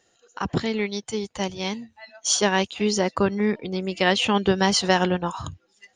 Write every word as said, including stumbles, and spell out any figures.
Après l'unité italienne, Syracuse a connu une émigration de masse vers le nord.